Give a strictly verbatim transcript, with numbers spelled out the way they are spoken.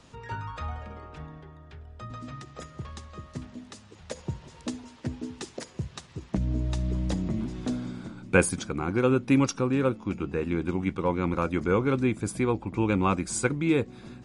Pesnička nagrada Timočka lira, koju dodeljuje drugi program Radio Beograda i Festival kulture mladih Srbije,